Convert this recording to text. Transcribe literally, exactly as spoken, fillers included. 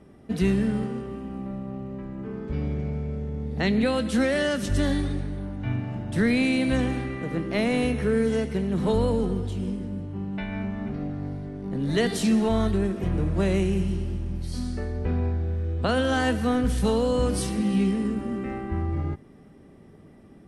Do and you're drifting, dreaming of an anchor that can hold you and let you wander in the waves a life unfolds for you.